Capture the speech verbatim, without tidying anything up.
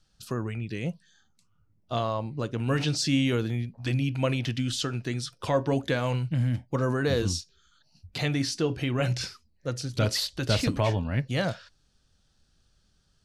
for a rainy day, um, like emergency, or they need, they need money to do certain things. Car broke down, mm-hmm. whatever it is. Mm-hmm. Can they still pay rent? That's that's that's, that's, that's the problem, right? Yeah.